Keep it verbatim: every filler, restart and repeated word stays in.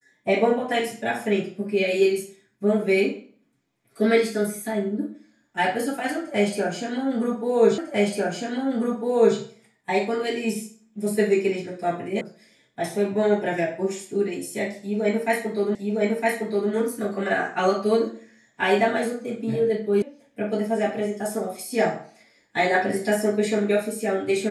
É bom botar isso pra frente, porque aí eles vão ver como eles estão se saindo. Aí a pessoa faz um teste, ó, chama um grupo hoje, teste, ó, chama um grupo hoje. Aí quando eles, você vê que eles não estão aprendendo, mas foi bom pra ver a postura, isso e aquilo, aí não faz com todo mundo, aí não faz com todo mundo, senão como a aula toda, aí dá mais um tempinho depois pra poder fazer a apresentação oficial. Aí na apresentação que eu chamo de oficial, não deixa